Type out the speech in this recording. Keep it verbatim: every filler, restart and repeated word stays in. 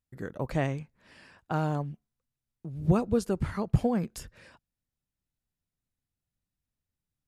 triggered, okay? Um, what was the point